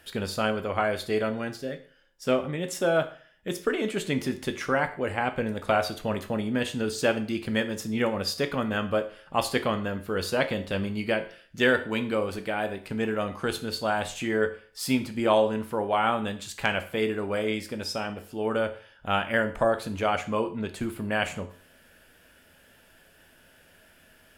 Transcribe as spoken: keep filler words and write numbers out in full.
is going to sign with Ohio State on Wednesday. So, I mean, it's uh, it's pretty interesting to to track what happened in the class of twenty twenty. You mentioned those seven decommitments, and you don't want to stick on them, but I'll stick on them for a second. I mean, you got Derek Wingo is a guy that committed on Christmas last year, seemed to be all in for a while, and then just kind of faded away. He's going to sign with Florida. Uh, Aaron Parks and Josh Moten, the two from National